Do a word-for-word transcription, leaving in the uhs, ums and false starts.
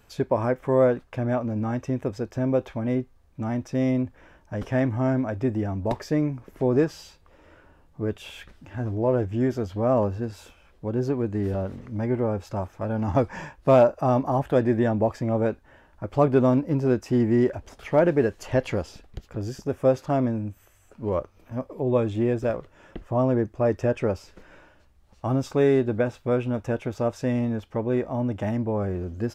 Super hyped for it. Came out on the nineteenth of September twenty nineteen. I came home, I did the unboxing for this, which had a lot of views as well. It's just, what is it with the uh, Mega Drive stuff? I don't know. But um, after I did the unboxing of it, I plugged it on into the T V. I tried a bit of Tetris, because this is the first time in, what, all those years that finally we played Tetris. Honestly, the best version of Tetris I've seen is probably on the Game Boy. This